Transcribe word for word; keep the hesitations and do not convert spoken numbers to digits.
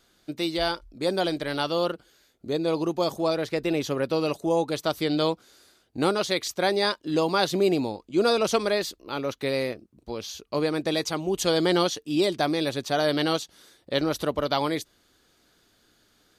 Viendo al entrenador, viendo el grupo de jugadores que tiene y sobre todo el juego que está haciendo, no nos extraña lo más mínimo. Y uno de los hombres a los que, pues, obviamente le echan mucho de menos, y él también les echará de menos, es nuestro protagonista.